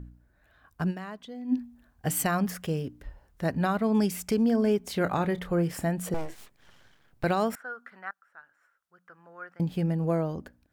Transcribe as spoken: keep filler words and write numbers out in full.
Imagine a soundscape that not only stimulates your auditory senses, but also connects us with the more than human world,